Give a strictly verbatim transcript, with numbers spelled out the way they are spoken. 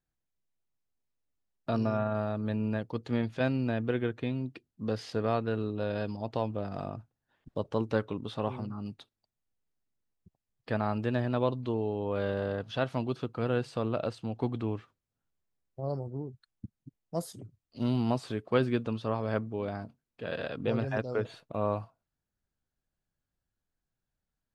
انا من كنت من فان برجر كينج، بس بعد المقاطعة ب- بطلت اكل بصراحة من مم. عنده. كان عندنا هنا برضو، آه، مش عارف موجود في القاهرة لسه ولا لأ، اسمه كوك دور. اه موجود، مصري. امم مصري كويس جدا بصراحة، بحبه يعني، ك- هو بيعمل حاجات جامد أوي. كويس اه.